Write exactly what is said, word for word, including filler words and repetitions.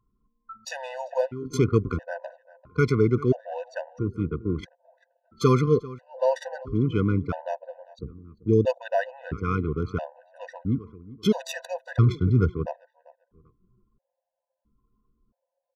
姓名攸关，切合不敢。开始围着篝火讲述自己的故事。小时候，老师们、同学们长大不能想，有的会打音乐家，有的想做手艺，只有切割非常实际的说道。